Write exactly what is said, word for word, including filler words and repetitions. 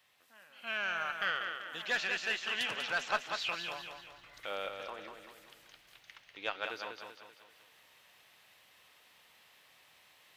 Les gars, j'essaie de survivre, j'ai la strat pour survivre. Euh, attends, il est où? Les gars, regardez ça.